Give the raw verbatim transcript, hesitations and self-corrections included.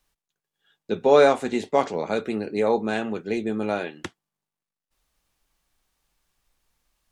The boy offered his bottle, hoping that the old man would leave him alone.